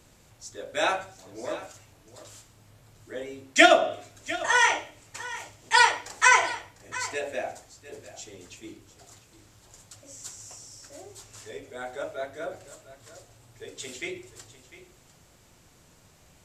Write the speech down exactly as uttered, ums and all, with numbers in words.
Step back. One more. Ready, go! Go! Aye! Aye! Aye! Aye! And step back. Step back. Change feet. Okay, back up, back up. Okay, change feet.